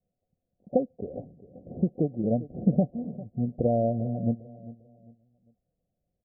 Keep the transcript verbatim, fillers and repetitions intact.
Cualquiera, si ustedes quieran. mientras, mientras